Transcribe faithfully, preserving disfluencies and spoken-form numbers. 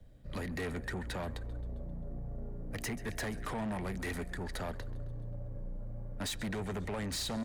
like David Coulthard. I take the tight corner like David Coulthard. I speed over the blind sun